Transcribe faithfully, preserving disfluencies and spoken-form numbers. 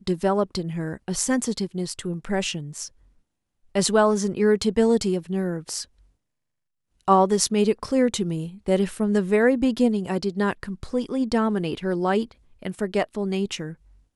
developed in her a sensitiveness to impressions, as well as an irritability of nerves. All this made it clear to me that if from the very beginning I did not completely dominate her light and forgetful nature,